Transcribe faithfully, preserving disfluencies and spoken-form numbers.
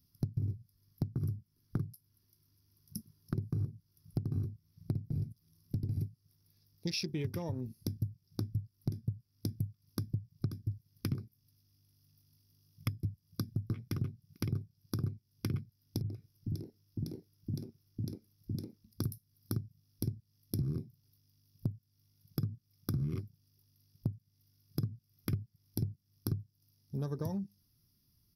This should be a gong. Another gong.